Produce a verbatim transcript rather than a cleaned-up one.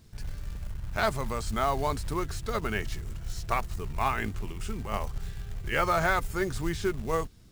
Half of us now wants to exterminate you, to stop the mine pollution, while the other half thinks we should work